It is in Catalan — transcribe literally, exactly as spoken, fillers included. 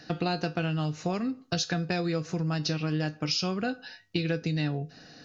Una plata per anar al forn, escampeu-hi el formatge ratllat per sobre i gratineu-ho.